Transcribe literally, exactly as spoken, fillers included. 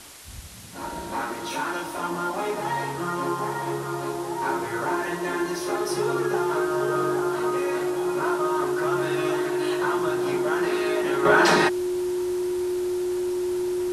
I've been trying to find my way back home. I've been riding down this road too long. Yeah, mama, I'm coming. I'ma keep running and running.